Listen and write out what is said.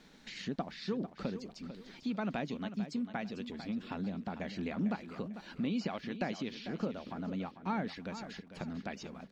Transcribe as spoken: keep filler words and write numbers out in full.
十到十五克的酒精。一般的白酒呢，一斤白酒的酒精含量大概是两百克，每小时代谢十克的话，那么要二十个小时才能代谢完。